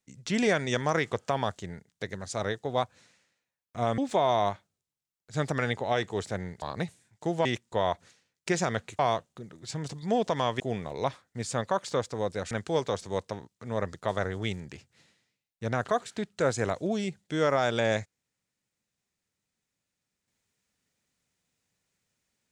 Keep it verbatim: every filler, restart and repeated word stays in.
Gillian ja Mariko Tamakin tekemä sarjakuva ähm, kuvaa, se on tämmöinen niin kuin aikuisten maani, kuvaa viikkoa, kesämökki, semmoista muutamaa kunnolla, missä on kaksitoistavuotias, puolitoista vuotta nuorempi kaveri Windy. Ja nämä kaksi tyttöä siellä ui, pyöräilee.